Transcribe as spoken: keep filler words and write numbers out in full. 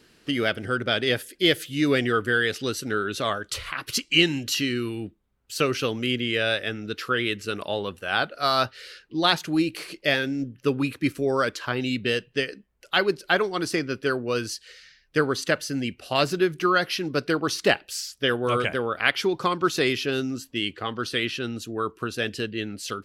that you haven't heard about, if if you and your various listeners are tapped into social media and the trades and all of that. Uh, last week and the week before a tiny bit, there, I would I don't want to say that there was there were steps in the positive direction, but there were steps. There were okay. there were actual conversations. The conversations were presented in certain